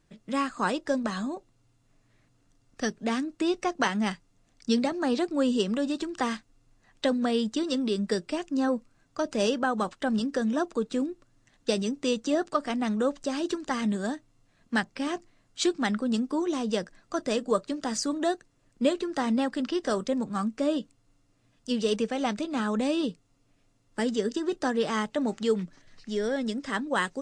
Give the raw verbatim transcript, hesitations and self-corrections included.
ra khỏi cơn bão. Thật đáng tiếc các bạn à, những đám mây rất nguy hiểm đối với chúng ta. Trong mây chứa những điện cực khác nhau, có thể bao bọc trong những cơn lốc của chúng, và những tia chớp có khả năng đốt cháy chúng ta nữa. Mặt khác, sức mạnh của những cú lai vật có thể quật chúng ta xuống đất nếu chúng ta neo khinh khí cầu trên một ngọn cây. Như vậy thì phải làm thế nào đây? Phải giữ chiếc Victoria trong một vùng giữa những thảm họa của